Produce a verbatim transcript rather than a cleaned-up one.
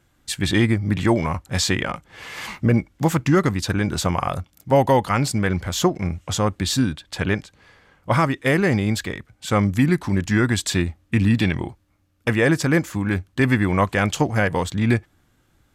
hvis ikke millioner af seere. Men hvorfor dyrker vi talentet så meget? Hvor går grænsen mellem personen og så et besiddet talent? Og har vi alle en egenskab, som ville kunne dyrkes til eliteniveau? Er vi alle talentfulde? Det vil vi jo nok gerne tro her i vores lille